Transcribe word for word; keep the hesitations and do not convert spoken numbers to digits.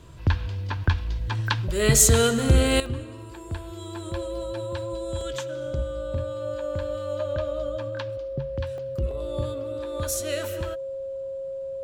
Bésame mucho, como se fue.